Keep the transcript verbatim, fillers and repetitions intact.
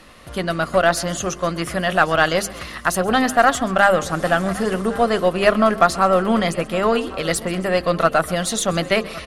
Haciendo mejoras en sus condiciones laborales, aseguran estar asombrados ante el anuncio del Grupo de Gobierno el pasado lunes de que hoy el expediente de contratación se somete